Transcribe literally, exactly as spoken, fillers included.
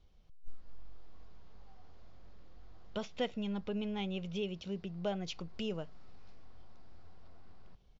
поставь мне напоминание в девять выпить баночку пива